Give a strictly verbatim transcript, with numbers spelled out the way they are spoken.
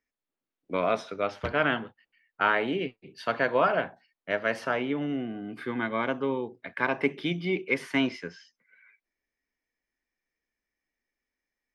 Gosto, gosto pra caramba. Aí, só que agora é, vai sair um, um filme agora do é Karate Kid Essências.